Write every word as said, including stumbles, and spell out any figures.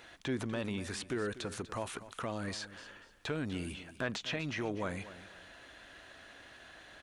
Do the many, the Spirit of the prophet cries, "Turn ye, and change your way."